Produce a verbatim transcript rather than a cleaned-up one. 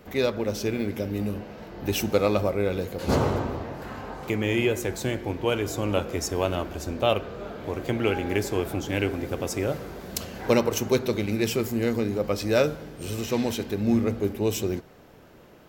Queda por hacer en el camino de superar las barreras de la discapacidad. ¿Qué medidas y acciones puntuales son las que se van a presentar? Por ejemplo, el ingreso de funcionarios con discapacidad. Bueno, por supuesto que el ingreso de funcionarios con discapacidad, nosotros somos este, muy respetuosos de